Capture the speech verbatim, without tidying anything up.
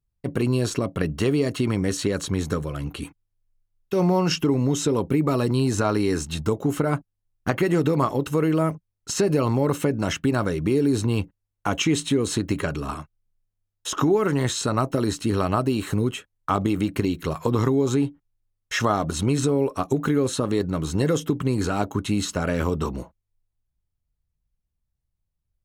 priniesla pred deviatimi mesiacmi z dovolenky. To monštrum muselo pri balení zaliezť do kufra a keď ho doma otvorila, sedel Morfet na špinavej bielizni a čistil si tykadlá. Skôr, než sa Natalie stihla nadýchnuť, aby vykríkla od hrôzy, Šváb zmizol a ukryl sa v jednom z nedostupných zákutí starého domu.